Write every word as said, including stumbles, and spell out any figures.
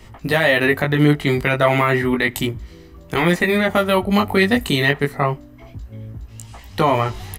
Já era, cadê meu time pra dar uma ajuda aqui? Vamos ver se ele vai fazer alguma coisa aqui, né, pessoal? Toma.